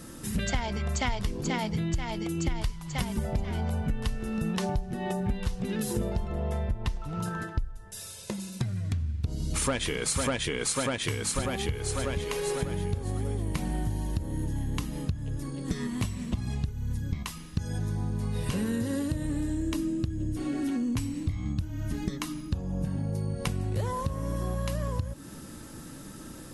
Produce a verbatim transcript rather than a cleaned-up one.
Ted, Ted, Ted, Ted, Ted, Ted, Ted. Freshest, freshest, freshest, freshest, freshest, freshest.